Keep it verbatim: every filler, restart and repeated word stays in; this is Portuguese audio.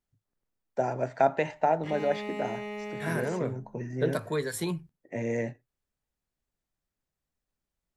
Tá, vai ficar apertado, mas eu acho que dá. Se tu fizer assim uma Caramba, tanta coisinha. coisa assim? É.